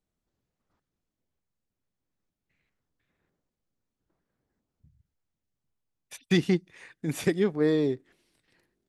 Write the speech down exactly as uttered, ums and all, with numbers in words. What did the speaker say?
Sí, en serio fue.